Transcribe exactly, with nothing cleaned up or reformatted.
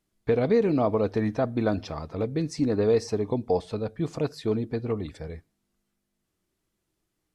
Per avere una volatilità bilanciata, la benzina deve essere composta da più frazioni petrolifere.